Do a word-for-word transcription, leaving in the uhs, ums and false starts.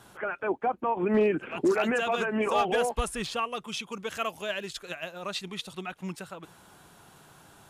كنعطيو أربعطاش ميل ولا مية ميل اورو. بيان سباسي ان شاء الله كلشي يكون بخير اخويا علي. رشيد بغيتش تاخذوا معك في المنتخب؟